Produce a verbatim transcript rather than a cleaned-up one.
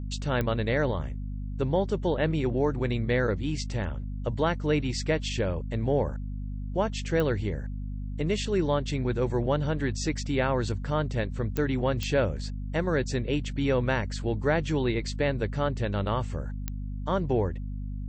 time on an airline, the multiple Emmy Award-winning Mayor of Easttown, a Black Lady sketch show, and more. Watch trailer here. Initially launching with over one hundred sixty hours of content from thirty-one shows, Emirates and H B O Max will gradually expand the content on offer. On board.